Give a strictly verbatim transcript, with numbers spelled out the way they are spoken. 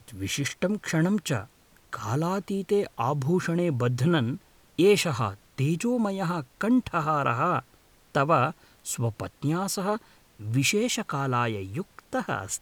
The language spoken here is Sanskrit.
यत् विशिष्टं क्षणं च कालातीते आभूषणे बध्नन् एषः तेजोमयः कण्ठहारः तव स्वपत्न्या सह विशेषकालाय युक्तः अस्ति।